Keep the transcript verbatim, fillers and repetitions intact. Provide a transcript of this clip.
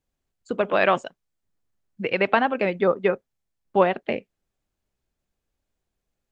súper poderosa. De, de pana porque yo, yo, fuerte.